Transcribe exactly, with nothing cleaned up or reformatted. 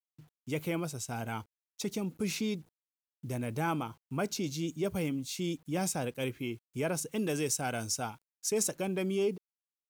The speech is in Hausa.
ya kai masa sara. Cikin fushi da nadama, maciji ya fahimci ya sari ƙarfe, ya rasa inda zai sa ransa. Sai sakandami ya yi